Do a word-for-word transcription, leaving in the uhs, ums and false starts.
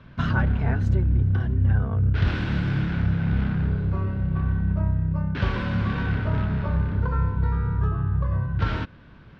Podcasting the unknown.